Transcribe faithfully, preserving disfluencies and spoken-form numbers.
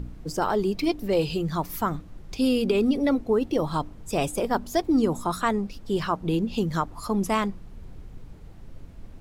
rõ lý thuyết về hình học phẳng, thì đến những năm cuối tiểu học, trẻ sẽ gặp rất nhiều khó khăn khi học đến hình học không gian.